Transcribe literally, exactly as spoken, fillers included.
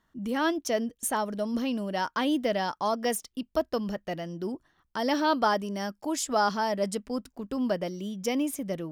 ಧ್ಯಾನ್ ಚಂದ್ ಸಾವಿರದ ಒಂಬೈನೂರ ಐದರ ಆಗಸ್ಟ್ ಇಪ್ಪತ್ತೊಂಬತ್ತರಂದು ಅಲಹಾಬಾದಿನ ಕುಶ್ವಾಹ ರಜಪೂತ್ ಕುಟುಂಬದಲ್ಲಿ ಜನಿಸಿದರು.